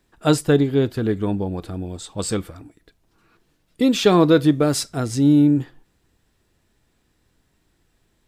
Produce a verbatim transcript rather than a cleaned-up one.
از طریق تلگرام با ما تماس حاصل فرمایید. این شهادتی بس عظیم